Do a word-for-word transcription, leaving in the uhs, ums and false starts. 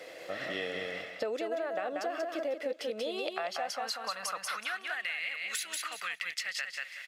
예. 자, 우리나라 남자 하키 대표팀이 아시아 선수권에서 구 년 만에 우승컵을 되찾았다.